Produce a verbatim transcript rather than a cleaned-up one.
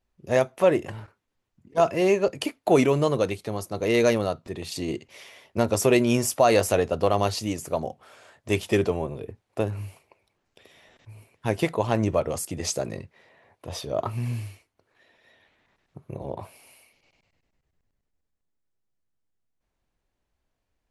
やっぱり、いや、映画、結構いろんなのができてます。なんか映画にもなってるし、なんかそれにインスパイアされたドラマシリーズとかもできてると思うので。たはい、結構ハンニバルは好きでしたね。私は。あの、